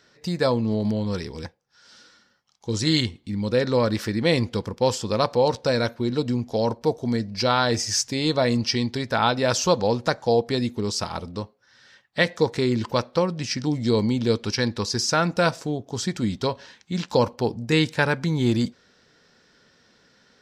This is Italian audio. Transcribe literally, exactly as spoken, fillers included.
da un uomo onorevole. Così il modello a riferimento proposto dalla Porta era quello di un corpo come già esisteva in Centro Italia, a sua volta copia di quello sardo. Ecco che il quattordici luglio milleottocentosessanta fu costituito il Corpo dei Carabinieri.